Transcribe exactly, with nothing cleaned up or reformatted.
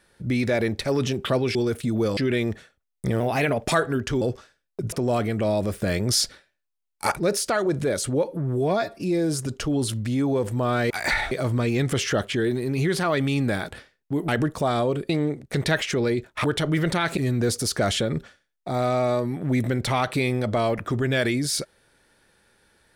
be that intelligent troubleshooting, if you will, shooting, you know, I don't know, partner tool to log into all the things. Uh, let's start with this. What what is the tool's view of my of my infrastructure? And, and here's how I mean that. Hybrid cloud, in contextually, we're t- we've been talking in this discussion. Um, we've been talking about Kubernetes.